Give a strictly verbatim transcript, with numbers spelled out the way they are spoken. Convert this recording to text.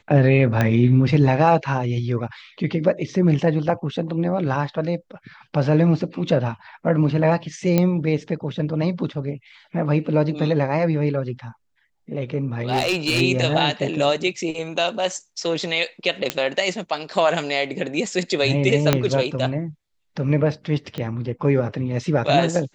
अरे भाई मुझे लगा था यही होगा, क्योंकि एक बार इससे मिलता जुलता क्वेश्चन तुमने वो लास्ट वाले पजल में मुझसे पूछा था। बट मुझे लगा कि सेम बेस पे क्वेश्चन तो नहीं पूछोगे। मैं वही लॉजिक पहले लगाया, भी वही लॉजिक था। लेकिन भाई भाई वही यही है तो ना बात है, कहते हैं। लॉजिक सेम था, बस सोचने क्या डिफर था, इसमें पंखा और हमने ऐड कर दिया, स्विच वही नहीं थे, नहीं, सब इस कुछ बार वही था। तुमने तुमने बस ट्विस्ट किया मुझे। कोई बात नहीं, ऐसी बात है ना बस। अगर